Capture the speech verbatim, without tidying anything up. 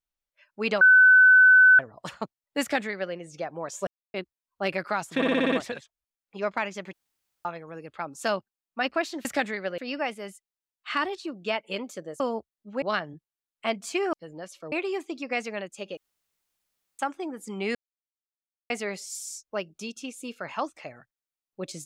We don't general. This country really needs to get more slick, like across the board. Your products in particular are having a really good problem. So my question for this country really for you guys is, how did you get into this? So one, and two, business for where do you think you guys are going to take it? Something that's new. You guys are like D T C for healthcare, which is